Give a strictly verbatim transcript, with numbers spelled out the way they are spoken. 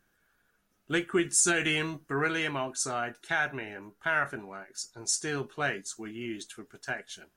Liquid sodium, beryllium oxide, cadmium, paraffin wax, and steel plates were used for protection.